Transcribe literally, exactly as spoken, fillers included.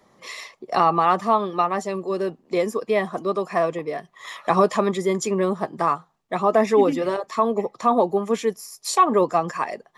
啊，麻辣烫、麻辣香锅的连锁店很多都开到这边，然后他们之间竞争很大。然后，但是我觉得汤火汤火功夫是上周刚开的，